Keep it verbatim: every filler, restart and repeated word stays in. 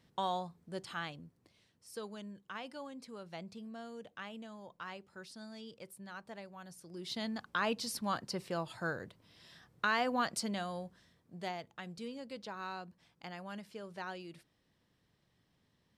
all the time. So when I go into a venting mode, I know I personally, it's not that I want a solution. I just want to feel heard. I want to know that I'm doing a good job and I want to feel valued.